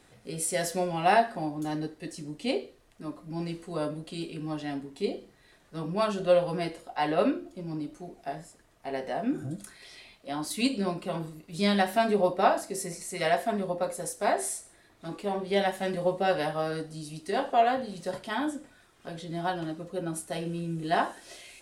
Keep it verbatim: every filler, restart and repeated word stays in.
Et c'est à ce moment-là qu'on a notre petit bouquet. Donc mon époux a un bouquet et moi j'ai un bouquet. Donc moi je dois le remettre à l'homme et mon époux à, à la dame. Mmh. Et ensuite, donc, quand vient la fin du repas, parce que c'est à la fin du repas que ça se passe. Donc quand vient la fin du repas vers dix-huit heures par là, dix-huit heures quinze, en général on est à peu près dans ce timing-là.